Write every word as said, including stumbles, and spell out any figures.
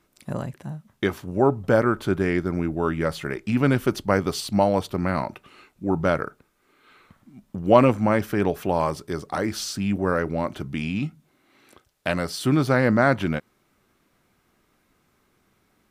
I like that. If we're better today than we were yesterday, even if it's by the smallest amount, we're better. One of my fatal flaws is I see where I want to be, and as soon as I imagine it,